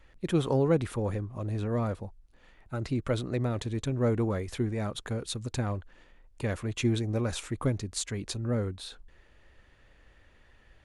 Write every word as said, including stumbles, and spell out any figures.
It was all ready for him on his arrival, and he presently mounted it and rode away through the outskirts of the town, carefully choosing the less frequented streets and roads.